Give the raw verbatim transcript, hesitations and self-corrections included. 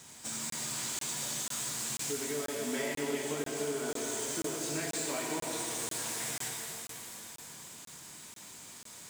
So we go ahead and manually put it through, the, through its next cycle.